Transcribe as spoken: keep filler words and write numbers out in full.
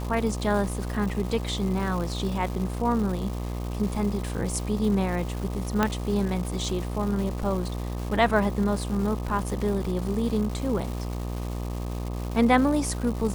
quite as jealous of contradiction now as she had been formerly, contended for a speedy marriage with as much vehemence as she had formerly opposed whatever had the most remote possibility of leading to it. And Emily's scruples